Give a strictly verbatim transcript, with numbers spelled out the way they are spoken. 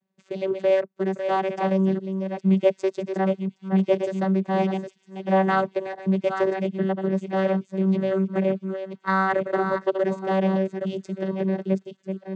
Filmfare പുരസ്കാര ചടങ്ങിൽ മികച്ച ചിത്രത്തിന് മികച്ച സംവിധായകൻ, റണൌട്ടിന് മികച്ച നടിക്കുള്ള പുരസ്കാരം എന്നിവയുൾപ്പെടെ ആറ് പ്രമുഖ പുരസ്കാരങ്ങൾ ഈ ചിത്രത്തിന് ലഭിച്ചു.